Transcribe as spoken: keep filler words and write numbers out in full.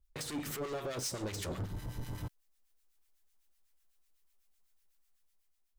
next week for another Sunday Stroll.